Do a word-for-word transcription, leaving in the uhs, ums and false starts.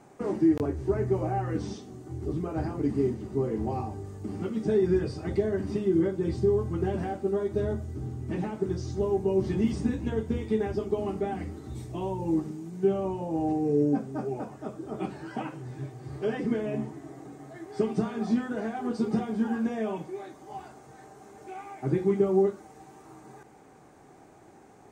Like Franco Harris, doesn't matter how many games you play. Wow. Let me tell you this. I guarantee you, M J Stewart, when that happened right there, it happened in slow motion. He's sitting there thinking as I'm going back, oh no. Hey man, sometimes you're the hammer, sometimes you're the nail. I think we know what